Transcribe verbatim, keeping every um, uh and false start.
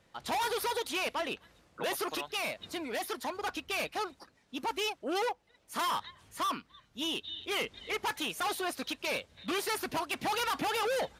아, 정화 좀 써줘 뒤에 빨리. 웨스트로 깊게. 지금 웨스트로 전부 다 깊게. 이 파티 오 사 삼 이 일 일 파티 사우스 웨스트 깊게. 노스 웨스트 벽에 벽에만 벽에 오